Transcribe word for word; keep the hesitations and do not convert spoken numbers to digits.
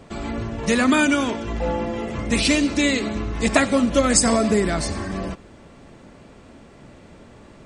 De la mano de gente que está con todas esas banderas.